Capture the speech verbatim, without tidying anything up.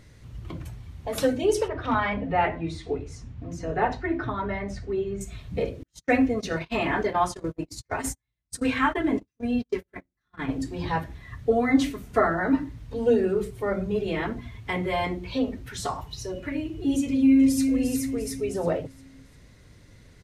And so these are the kind that you squeeze. And so that's pretty common, squeeze. It strengthens your hand and also relieves stress. So we have them in three different kinds. We have orange for firm, blue for medium, and then pink for soft. So pretty easy to use, squeeze, squeeze, squeeze away.